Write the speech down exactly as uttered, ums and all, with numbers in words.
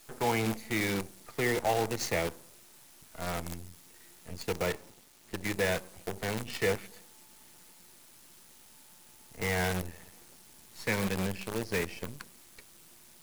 we're going to clear all of this out. Um, and so by, to do that, hold down Shift and sound initialization.